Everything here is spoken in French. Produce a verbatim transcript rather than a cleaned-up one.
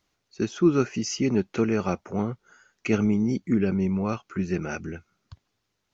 Ce sous-officier ne toléra point qu'Herminie eût la mémoire plus aimable.